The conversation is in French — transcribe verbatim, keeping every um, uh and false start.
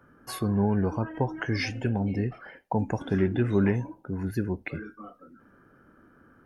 Massonneau, le rapport que j'ai demandé comporte les deux volets que vous évoquez.